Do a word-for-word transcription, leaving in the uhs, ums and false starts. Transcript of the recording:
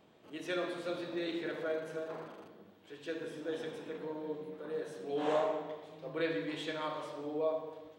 Nic, jenom co jsem si ty jejich reference, přečtěte si tady, se chcete, tady je smlouva, ta bude vyvěšená ta smlouva,